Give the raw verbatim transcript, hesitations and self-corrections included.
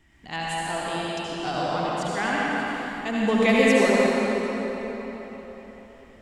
S L A T O on Instagram, and look at his work.